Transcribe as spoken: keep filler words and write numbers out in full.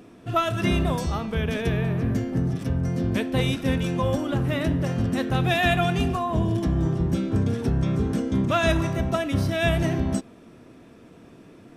Padrino Amberé, esta ite ningo la gente, esta vero ningo. Vai with the panichene.